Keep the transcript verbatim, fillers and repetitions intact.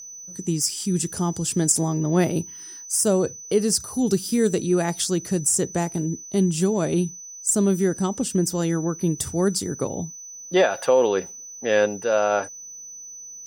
these huge accomplishments along the way. So it is cool to hear that you actually could sit back and enjoy some of your accomplishments while you're working towards your goal. Yeah, totally. And uh,